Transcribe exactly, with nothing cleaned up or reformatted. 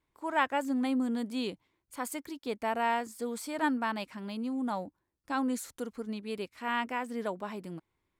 खौ रागा जोंनाय मोनो दि सासे क्रिकेटारआ जौसे रान बानायखांनायनि उनाव गावनि सुथुरफोरनि बेरेखा गाज्रि राव बाहायदोंमोन।